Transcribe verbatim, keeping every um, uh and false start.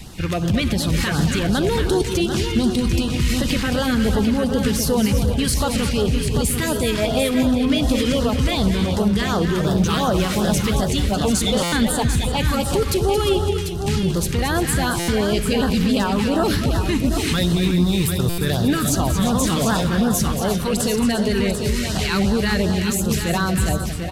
Probabilmente sono tanti, eh, ma non tutti, non tutti, perché parlando con molte persone io scopro che l'estate è un momento che loro attendono con gaudio, con gioia, con aspettativa, con speranza. Ecco, a tutti voi, appunto, speranza è quella che vi auguro. Ma il ministro Speranza? Non so, non so, guarda, non so, forse una delle... augurare il ministro Speranza